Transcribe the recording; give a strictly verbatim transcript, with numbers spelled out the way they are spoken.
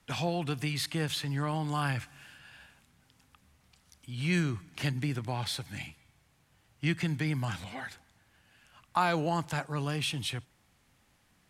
hold of these gifts in your own life, you can be the boss of me. You can be my Lord. I want that relationship.